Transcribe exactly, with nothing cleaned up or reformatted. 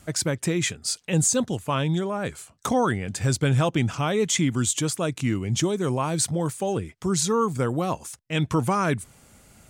expectations, and simplifying your life. Corient has been helping high achievers just like you enjoy their lives more fully, preserve their wealth, and provide